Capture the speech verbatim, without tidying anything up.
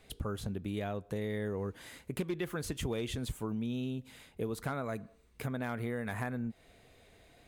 person to be out there, or it could be different situations. For me, it was kind of like coming out here and I hadn't